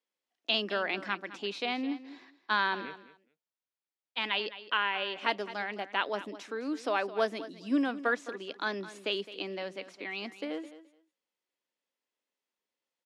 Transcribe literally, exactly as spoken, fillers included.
anger and confrontation. Um, and I, I had to learn that that wasn't true, so I wasn't universally unsafe in those experiences.